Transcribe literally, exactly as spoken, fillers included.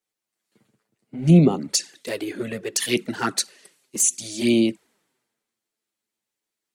Niemand, der die Höhle betreten hat, ist je